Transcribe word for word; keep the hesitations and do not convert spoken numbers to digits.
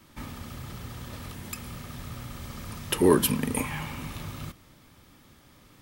towards me.